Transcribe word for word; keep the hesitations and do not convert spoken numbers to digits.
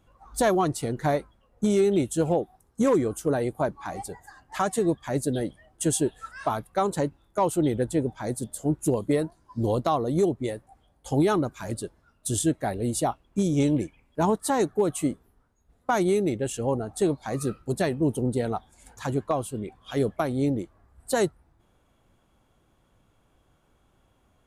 再往前开一英里之后，又有出来一块牌子，它这个牌子呢，就是把刚才告诉你的这个牌子从左边挪到了右边，同样的牌子，只是改了一下一英里，然后再过去半英里的时候呢，这个牌子不在路中间了，它就告诉你还有半英里，再